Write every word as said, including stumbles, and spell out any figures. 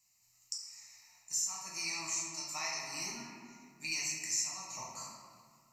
De saterdei jûn dat wy der wienen, wie it gesellich drok.